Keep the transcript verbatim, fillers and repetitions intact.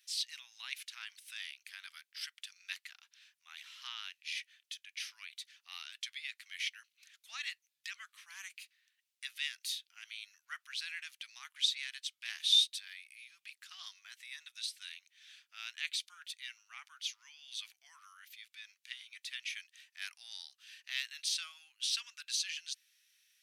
once-in-a-lifetime thing, kind of a trip to Mecca, my Hajj to Detroit, uh, to be a commissioner. Quite a democratic event. I mean, representative democracy at its best. Uh, you become, at the end of this thing, uh, an expert in Robert's Rules of Order if you've been paying attention at all. And, and so some of the decisions